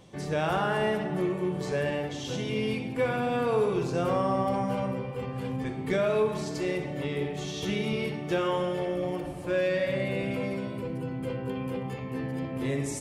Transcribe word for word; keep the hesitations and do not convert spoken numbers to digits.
Time moves and she goes on. The ghost in you, she don't fade.